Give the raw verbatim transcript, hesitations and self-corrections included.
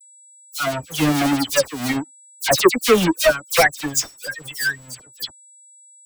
Uh, again, my name is Jeffrey Yu. I typically uh, practice uh, in the area of